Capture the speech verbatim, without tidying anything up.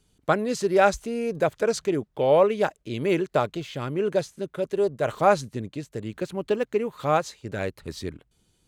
پنٛنس ریٲستی دفترس کٔرو کال یا ای میل تاکہ شٲمِل گژھنہٕ خٲطرٕ درخاست دنہٕ کس طریقس متعلق کٔرو خاص ہدایت حٲصل۔